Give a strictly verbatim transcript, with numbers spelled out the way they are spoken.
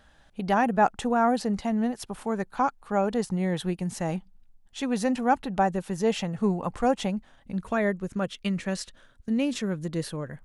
He died about two hours and ten minutes before the cock crowed, as near as we can say." She was interrupted by the physician, who, approaching, inquired with much interest the nature of the disorder.